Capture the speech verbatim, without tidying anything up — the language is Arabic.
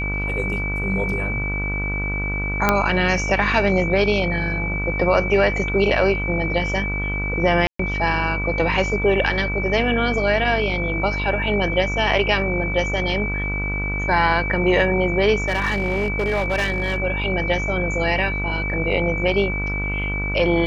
الحاجات دي في الماضي يعني؟ اه انا الصراحة بالنسبة لي انا كنت بقضي وقت طويل قوي في المدرسة زمان. فكنت بحس طول انا كنت دايما وانا صغيرة يعني بصحى اروح المدرسة ارجع من المدرسة انام. فكان بيبقى بالنسبة لي الصراحة ان يومي كله عبارة عن ان انا بروح المدرسة وانا صغيرة. فكان بيبقى بالنسبة لي